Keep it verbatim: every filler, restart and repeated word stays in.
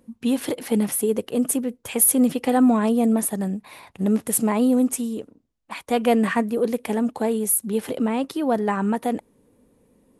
بيفرق في نفسيتك. انتي بتحسي ان في كلام معين مثلا لما بتسمعيه وانتي محتاجة ان حد يقولك كلام كويس بيفرق معاكي، ولا عامة